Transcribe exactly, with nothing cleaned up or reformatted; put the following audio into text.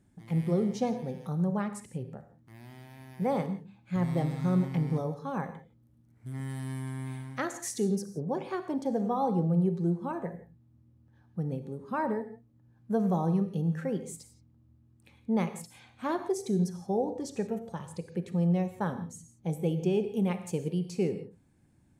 and blow gently on the waxed paper. Then have them hum and blow hard. Ask students what happened to the volume when you blew harder. When they blew harder, the volume increased. Next, have the students hold the strip of plastic between their thumbs, as they did in Activity two.